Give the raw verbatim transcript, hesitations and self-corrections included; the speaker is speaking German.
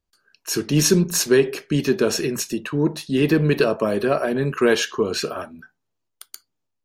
Zu diesem Zweck bietet das Institut jedem Mitarbeiter einen Crashkurs an.